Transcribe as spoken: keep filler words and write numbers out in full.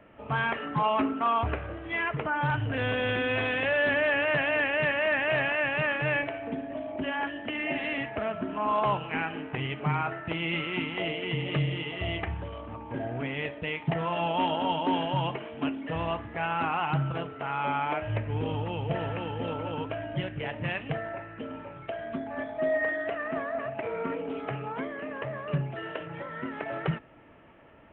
Ono nyatane janji tresno nganti mati kowe tega medhot katresanku yo diaden